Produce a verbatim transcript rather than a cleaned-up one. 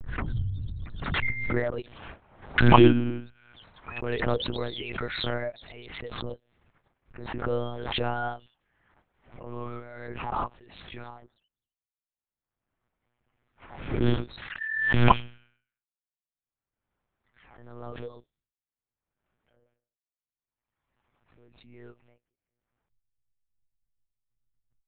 Really? When it comes to what you prefer, a physical, physical job or an office job. Mm. And a level would you make